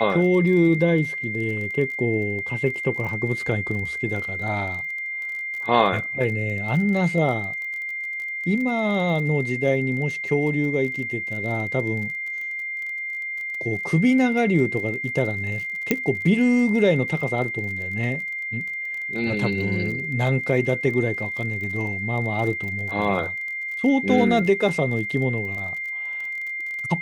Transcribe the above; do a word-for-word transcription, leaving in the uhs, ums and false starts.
はい、恐竜大好きで、結構化石とか博物館行くのも好きだから、やっはぱりね、あんなさ、今の時代にもし恐竜が生きてたら、多分、こう、首長竜とかいたらね、結構ビルぐらいの高さあると思うんだよね。んい。うまあ多分、ん。何階建てぐらいかわかんないけど、まあまああると思うかはら、相い。う当なん。でかさの生き物が、活